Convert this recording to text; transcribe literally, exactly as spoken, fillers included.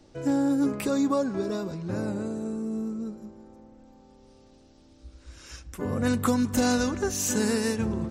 Que hoy volverá a bailar. Pon el contador a cero.